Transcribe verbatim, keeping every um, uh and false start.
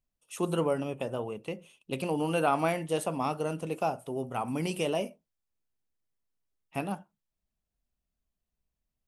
शूद्र वर्ण में पैदा हुए थे, लेकिन उन्होंने रामायण जैसा महाग्रंथ लिखा तो वो ब्राह्मणी कहलाए, है ना।